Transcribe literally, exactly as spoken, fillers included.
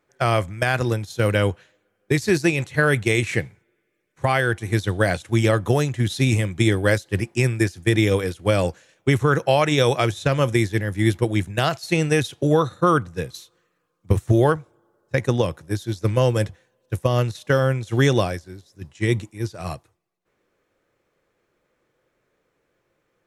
of Madeleine Soto. This is the interrogation prior to his arrest. We are going to see him be arrested in this video as well. We've heard audio of some of these interviews, but we've not seen this or heard this before. Take a look. This is the moment Stefan Stearns realizes the jig is up.